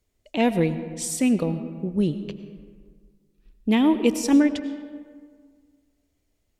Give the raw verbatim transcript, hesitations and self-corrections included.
every single week. Now it's summer. T-